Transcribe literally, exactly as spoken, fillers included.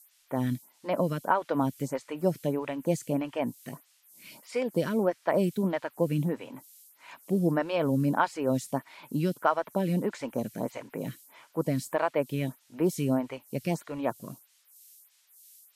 ne ovat automaattisesti johtajuuden keskeinen kenttä. Silti aluetta ei tunneta kovin hyvin. Puhumme mieluummin asioista, jotka ovat paljon yksinkertaisempia, kuten strategia, visiointi ja käskynjako.